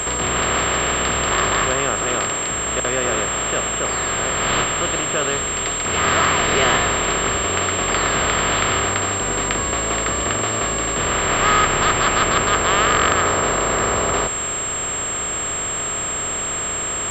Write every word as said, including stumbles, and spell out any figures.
Hang on, hang on. Yeah, yeah, yeah, yeah. Still, still. Right. Look at each other. Yeah.